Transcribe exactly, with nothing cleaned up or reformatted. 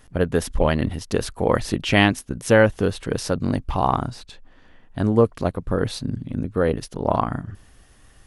But at this point in his discourse it chanced that Zarathustra suddenly paused, and looked like a person in the greatest alarm.